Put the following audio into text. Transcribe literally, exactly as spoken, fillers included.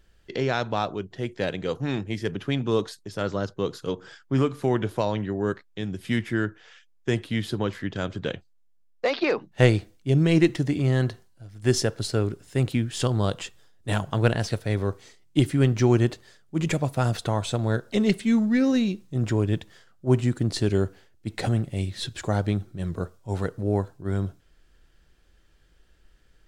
A I bot would take that and go, hmm, he said between books, it's not his last book. So we look forward to following your work in the future. Thank you so much for your time today. Thank you. Hey, you made it to the end of this episode. Thank you so much. Now, I'm going to ask a favor. If you enjoyed it, would you drop a five star somewhere? And if you really enjoyed it, would you consider becoming a subscribing member over at War Room